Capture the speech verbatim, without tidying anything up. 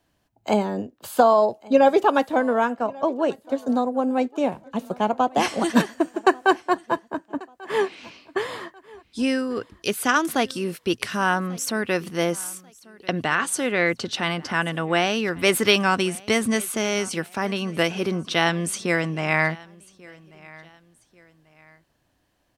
And so, you know, every time I turn around, go, oh, wait, there's another one right there. I forgot about that one. You, it sounds like you've become sort of this ambassador to Chinatown in a way. You're visiting all these businesses. You're finding the hidden gems here and there.